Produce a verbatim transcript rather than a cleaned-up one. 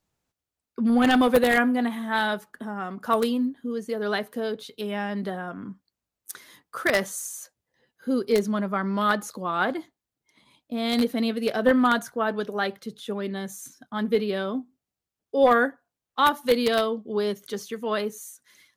when I'm over there, I'm going to have um, Colleen, who is the other life coach, and um, Chris, who is one of our mod squad. And if any of the other mod squad would like to join us on video or off video with just your voice,